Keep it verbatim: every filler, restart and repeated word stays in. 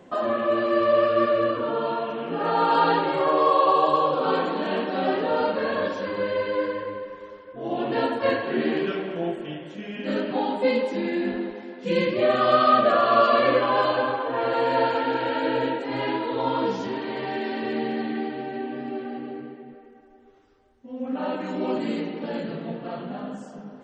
On l'a vu au lit près de Montparnasse,